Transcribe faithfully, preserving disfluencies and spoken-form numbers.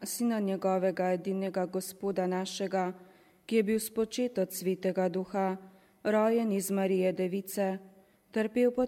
Sina njegovega, edinega Gospoda našega, ki je bil spočet od Svetega Duha, rojen iz Marije Device, trpel pod